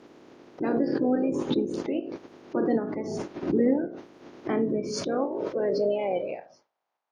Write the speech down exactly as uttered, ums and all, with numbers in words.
Now this hole is Street Street for the Knoxville and Western Virginia areas.